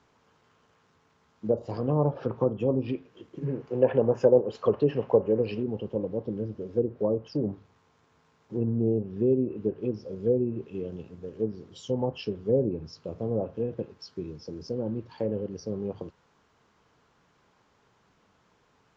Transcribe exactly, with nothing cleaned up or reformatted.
بس هنعرف في الكارديولوجي ان احنا مثلا auscultation of cardiology ليه متطلبات الناس بتبقى very quiet room، وان very there is a very يعني there is so much variance بتعتمد على clinical experience. اللي سمع مية حالة غير اللي سمع مية وخمسين.